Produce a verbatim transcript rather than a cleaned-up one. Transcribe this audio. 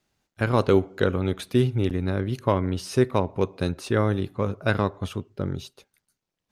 Äratõukel on üks tehniline viga, mis segab potentsiaali ärakasutamist.